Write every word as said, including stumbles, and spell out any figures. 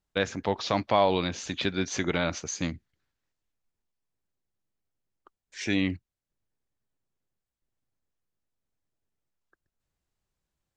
Parece um pouco São Paulo nesse sentido de segurança, assim. Sim.